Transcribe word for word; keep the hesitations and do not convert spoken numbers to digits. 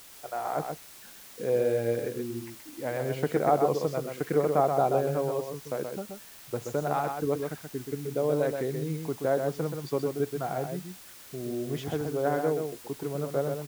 انا قعدت آه ال... يعني انا مش فاكر قعدوا اصلا، انا مش فاكر وقت عدى عليا هو اصلا ساعتها، بس انا قعدت بضحك في الفيلم ده ولا كاني كنت قاعد مثلا في صاله بيتنا عادي ومش حاسس باي حاجه، وكتر ما انا فعلا